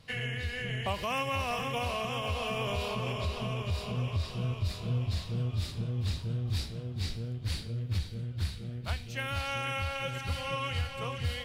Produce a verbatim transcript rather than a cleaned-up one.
आका आका Manchester